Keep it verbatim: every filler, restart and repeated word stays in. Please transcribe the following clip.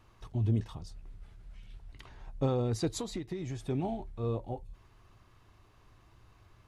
en deux mille treize. Euh, cette société, justement, euh,